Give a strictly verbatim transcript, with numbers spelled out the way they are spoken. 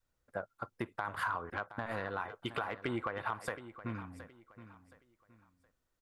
แต่ติดตามข่าวอยู่ครับน่าจะหลายอีกหลายปีกว่าจะทำเสร็จอืม